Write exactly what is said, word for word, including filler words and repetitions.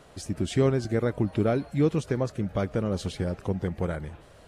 instituciones, guerra cultural y otros temas que impactan a la sociedad contemporánea.